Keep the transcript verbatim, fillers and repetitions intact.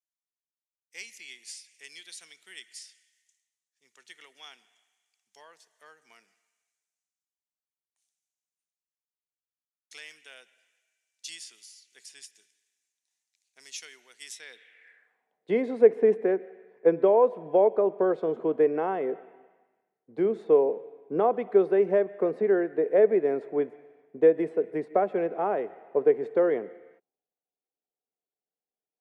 Atheists and New Testament critics, in particular one, Bart Ehrman, claimed that Jesus existed. Let me show you what he said. Jesus existed, and those vocal persons who deny it do so not because they have considered the evidence with the dis- dispassionate eye of the historian,